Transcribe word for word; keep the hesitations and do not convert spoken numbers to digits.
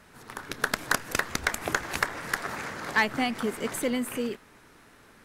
I thank His Excellency